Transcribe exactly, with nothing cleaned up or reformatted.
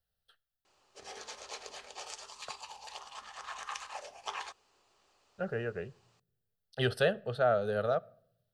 Ok, ok. ¿Y usted? O sea, de verdad.